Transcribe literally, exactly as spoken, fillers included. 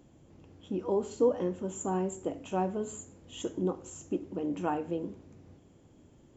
he also emphasised that drivers should not speed when driving